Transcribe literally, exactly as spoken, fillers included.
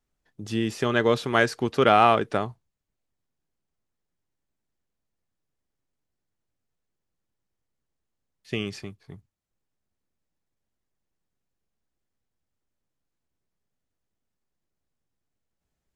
De ser um negócio mais cultural e tal. Sim, sim, sim.